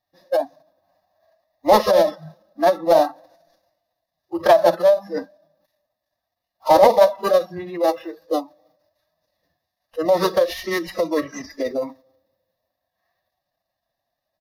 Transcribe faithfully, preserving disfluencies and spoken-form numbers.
Może nazwa utrata pracy, choroba, która zmieniła wszystko, czy może też śmierć kogoś bliskiego.